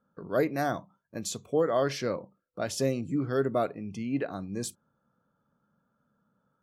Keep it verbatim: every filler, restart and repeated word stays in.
right now and support our show by saying you heard about Indeed on this